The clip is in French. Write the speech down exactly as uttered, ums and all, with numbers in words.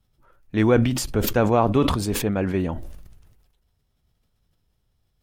Les wabbits peuvent avoir d'autres effets malveillants.